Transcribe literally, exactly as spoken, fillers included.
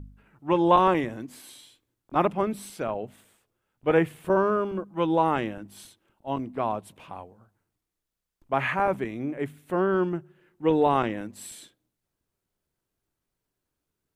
reliance, not upon self, but a firm reliance on God's power. By having a firm reliance